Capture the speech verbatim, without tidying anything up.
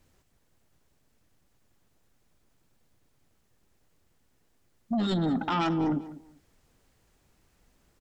Hımm, anladım.